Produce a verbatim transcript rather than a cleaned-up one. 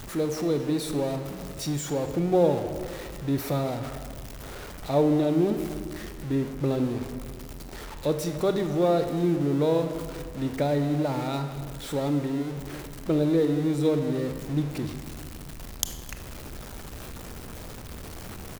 Fulafue besua sisua kumo befa aounyanu bekplani oti Côte d'Ivoire inglolo lika ila suambe kplele inzolie like